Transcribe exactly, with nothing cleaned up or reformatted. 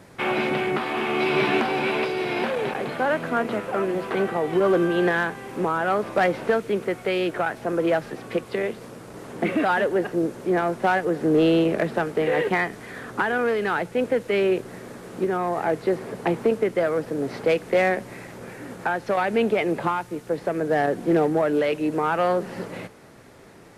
I got a contract from this thing called Wilhelmina Models, but I still think that they got somebody else's pictures. I thought it was, you know, thought it was me or something. I can't, I don't really know. I think that they, you know, are just, I think that there was a mistake there. Uh, so I've been getting coffee for some of the, you know, more leggy models.